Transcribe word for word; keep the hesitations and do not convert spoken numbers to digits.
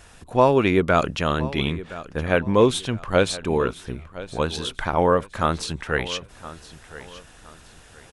The quality about John Dean that had most impressed Dorothy was his power of concentration.